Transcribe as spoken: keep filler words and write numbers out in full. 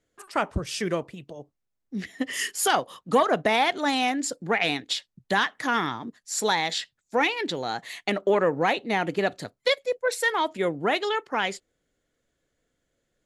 try prosciutto, people. So go to badlands ranch dot com slash Frangela and order right now to get up to fifty percent off your regular price.